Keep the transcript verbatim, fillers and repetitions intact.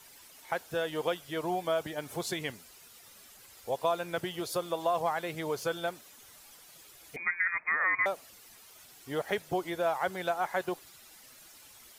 حتى يغيروا ما بأنفسهم. وقال النبي صلى الله عليه وسلم يحب إذا عمل أحدكم